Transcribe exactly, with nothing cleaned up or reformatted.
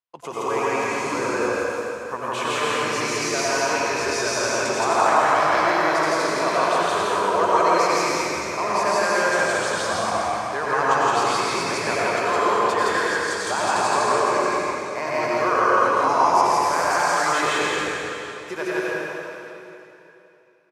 For the way from insurance,